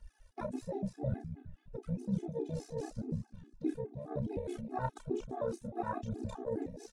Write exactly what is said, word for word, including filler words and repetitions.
At the same time, the prince's religious system differed markedly from that which was the badge of the Tories.